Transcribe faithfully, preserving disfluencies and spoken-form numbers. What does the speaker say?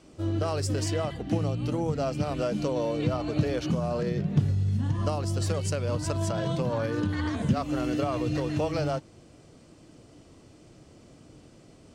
Dali ste si jako puno truda, znam da je to jako teško, ali dali ste sve od sebe, od srca je to i jako nam je drago to pogledati.